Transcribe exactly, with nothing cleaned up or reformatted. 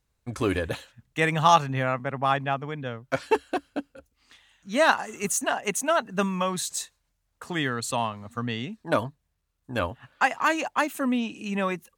included. Getting hot in here. I better wind down the window. Yeah, it's not it's not the most clear song for me. No, no. I, I, I for me, you know, it's